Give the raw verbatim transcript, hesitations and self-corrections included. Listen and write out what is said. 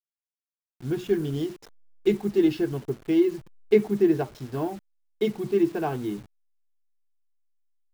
Monsieur le ministre, écoutez les chefs d'entreprise, écoutez les artisans, écoutez les salariés.